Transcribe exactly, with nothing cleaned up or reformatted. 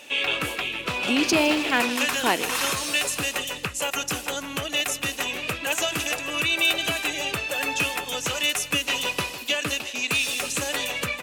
دی جی حمید خارج.